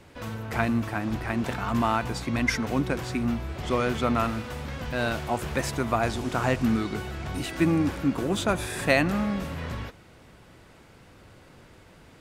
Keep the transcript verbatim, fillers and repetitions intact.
kein, kein, kein Drama, das die Menschen runterziehen soll, sondern äh, auf beste Weise unterhalten möge. Ich bin ein großer Fan